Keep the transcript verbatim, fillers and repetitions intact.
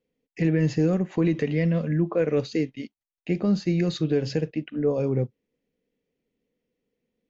El vencedor fue el italiano Luca Rossetti, que consiguió su tercer título europeo.